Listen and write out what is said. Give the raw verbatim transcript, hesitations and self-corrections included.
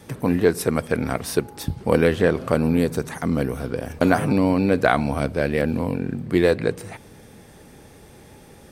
تكون الجلسة مثلا نهار السبت، والأجال القانونية تتحمل هذا. نحن ندعم هذا لأن البلاد لا تتحمل